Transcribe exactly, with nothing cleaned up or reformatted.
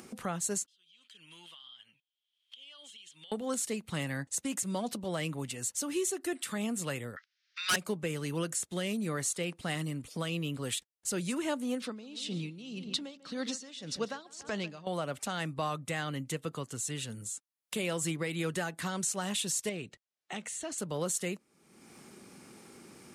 process so you can move on. K L Z's mobile estate planner speaks multiple languages, so he's a good translator. Michael Bailey will explain your estate plan in plain English, so you have the information you need to make clear decisions without spending a whole lot of time bogged down in difficult decisions. K L Z radio dot com slash estate. Accessible estate.